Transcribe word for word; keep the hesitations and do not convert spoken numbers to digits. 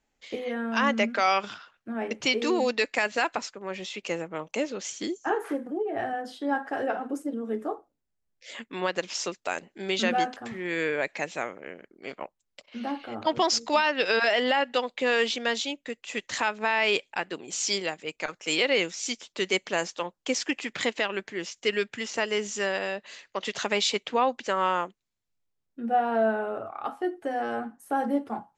Et Ah, euh, d'accord. ouais, T'es d'où et de Casa? Parce que moi, je suis casablancaise aussi. ah, c'est vrai, euh, je suis à, Ca- à Boussé-Louris. Moi, d'El Sultan. Mais j'habite D'accord, plus euh, à Casa. euh, Mais bon. d'accord, T'en ok, penses ok. quoi? euh, Là, donc, euh, j'imagine que tu travailles à domicile avec Outlier et aussi tu te déplaces. Donc, qu'est-ce que tu préfères le plus? T'es le plus à l'aise euh, quand tu travailles chez toi ou bien... Bah, en fait, euh, ça dépend.